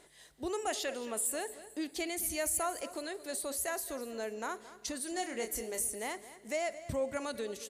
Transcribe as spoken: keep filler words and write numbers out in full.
Bunun başarılması, ülkenin siyasal, ekonomik ve sosyal sorunlarına çözümler üretilmesine ve programa dönüş,